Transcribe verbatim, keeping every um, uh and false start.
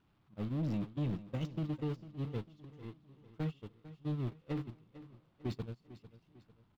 by using him, fashioning his image, fashion, fashion, everything, prisoners, prisoners, prisoners.